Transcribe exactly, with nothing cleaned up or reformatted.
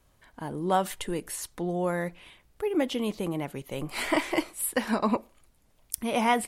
I love to explore pretty much anything and everything. So it has